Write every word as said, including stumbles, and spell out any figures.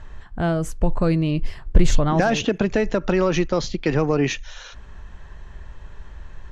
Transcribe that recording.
spokojní. Prišlo naozaj... Ja ešte pri tejto príležitosti, keď hovoríš